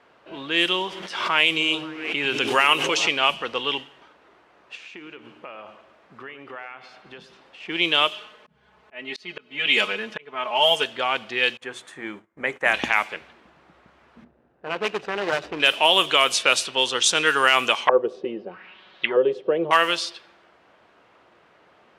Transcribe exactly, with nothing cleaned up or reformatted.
little tiny, either the ground pushing up or the little shoot of uh, green grass just shooting up, and you see the beauty of it and think about all that God did just to make that happen. And I think it's interesting that all of God's festivals are centered around the harvest season. The early spring harvest,